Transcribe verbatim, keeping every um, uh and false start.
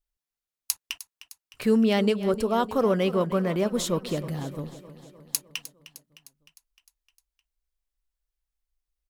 Kiumia nĩguo tũgakorwo na igongona rĩa gũcokia ngatho.